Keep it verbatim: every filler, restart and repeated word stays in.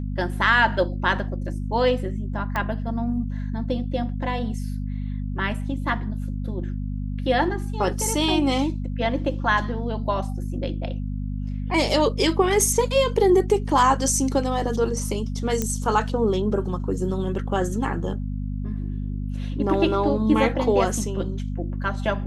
cansada, ocupada com outras coisas, então acaba que eu não, não tenho tempo para isso. Mas quem sabe no futuro. Piano, assim, pode ser, né? Piano e teclado eu, eu gosto, assim, da ideia. É, eu, eu comecei a aprender teclado, assim, quando eu era adolescente, mas falar que eu lembro alguma coisa, eu não lembro quase nada. Uhum. E não, por que não que tu quis marcou, aprender, assim, assim... Por, tipo, por causa de algum